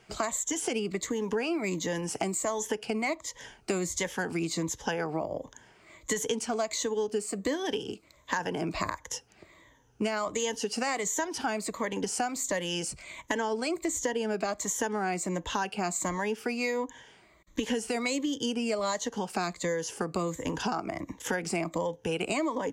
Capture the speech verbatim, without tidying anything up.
Plasticity between brain regions and cells that connect those different regions play a role? Does intellectual disability have an impact? Now, the answer to that is sometimes, according to some studies, and I'll link the study I'm about to summarize in the podcast summary for you, because there may be etiological factors for both in common. For example, beta amyloid